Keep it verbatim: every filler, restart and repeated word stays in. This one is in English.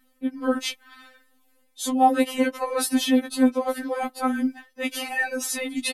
in merch. So while they can't promise to shave it to the if you have time, they can save you